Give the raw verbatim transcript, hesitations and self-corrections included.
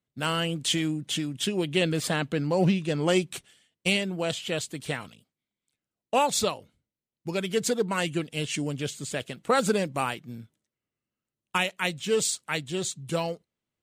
nine two two two. Again, this happened Mohegan Lake in Westchester County. Also, we're going to get to the migrant issue in just a second. President Biden, I, I just I just don't